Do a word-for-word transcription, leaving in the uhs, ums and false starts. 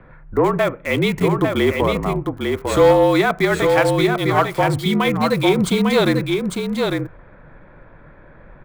don't have anything don't to play for anything now. to play for. So yeah, Piatek so, has been yeah, in hot form. He might be the game changer in the game changer in